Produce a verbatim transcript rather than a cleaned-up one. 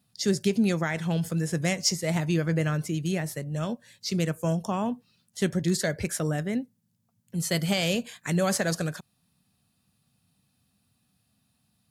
She was giving me a ride home from this event. She said, have you ever been on T V? I said, no. She made a phone call to the producer at Pix eleven and said, hey, I know I said I was going to come